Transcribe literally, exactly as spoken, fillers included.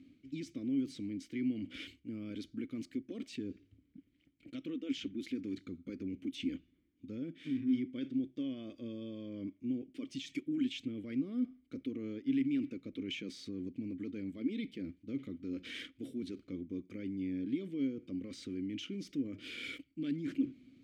и становится мейнстримом э, республиканской партии, которая дальше будет следовать как бы по этому пути. Да? Угу. И поэтому та, э, ну, фактически уличная война, которая, элементы, которые сейчас вот мы наблюдаем в Америке, да, когда выходят как бы крайне левые, там расовые меньшинства, на них